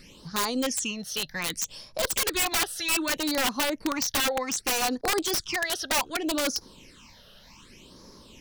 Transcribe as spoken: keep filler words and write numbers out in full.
behind-the-scenes secrets. It's going to be a must-see whether you're a hardcore Star Wars fan or just curious about one of the most